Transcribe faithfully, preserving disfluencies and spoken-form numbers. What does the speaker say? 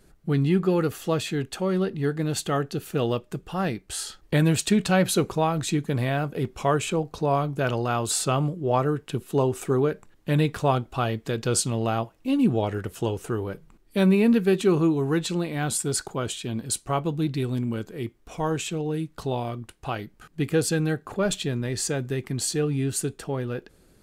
When you go to flush your toilet, you're going to start to fill up the pipes. And there's two types of clogs you can have, a partial clog that allows some water to flow through it, and a clogged pipe that doesn't allow any water to flow through it. And the individual who originally asked this question is probably dealing with a partially clogged pipe, because in their question they said they can still use the toilet